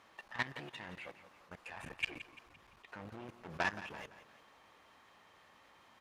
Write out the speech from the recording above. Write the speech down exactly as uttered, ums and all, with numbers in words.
Anti-Tantrum McCafferty to complete the band line.